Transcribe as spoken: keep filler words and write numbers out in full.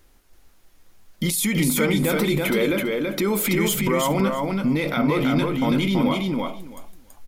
Issu d'une famille d'intellectuels, Theophilus Brown naît à Moline, en Illinois.